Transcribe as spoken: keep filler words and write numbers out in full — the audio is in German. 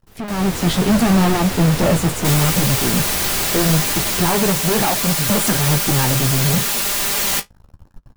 Finale zwischen Inter-Mailand und der S S C Neapel gegeben. Und ich glaube, das wäre auch das bessere Halbfinale gewesen.